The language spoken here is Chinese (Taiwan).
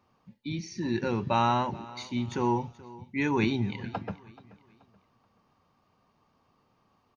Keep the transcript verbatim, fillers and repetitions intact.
一四二八五七周，约为一年。